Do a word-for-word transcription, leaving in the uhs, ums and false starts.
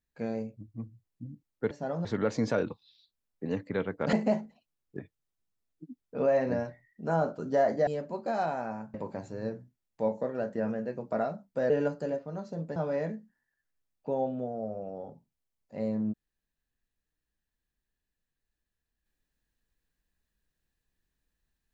Ok. Ujú, ujú. Pero Empezaron el a- celular sin saldo. Tenías que ir a recarga. Sí, sí. Bueno, no, tú- ya, ya, mi época, época hace poco relativamente comparado, pero los teléfonos se empezaron a ver como en